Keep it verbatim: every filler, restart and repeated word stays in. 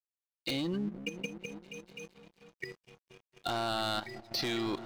in uh, to